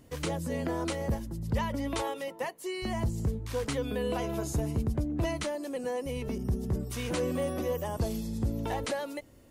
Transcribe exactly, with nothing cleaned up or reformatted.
Yes, and I made a judging mommy, that's yes. Could you me life I say? Made on me, none of it. See, we make it up. I done me.